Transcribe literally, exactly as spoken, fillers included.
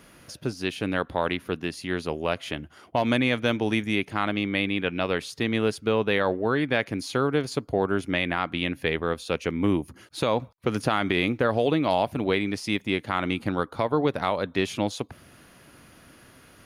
position their party for this year's election. While many of them believe the economy may need another stimulus bill, they are worried that conservative supporters may not be in favor of such a move. So, for the time being, they're holding off and waiting to see if the economy can recover without additional support.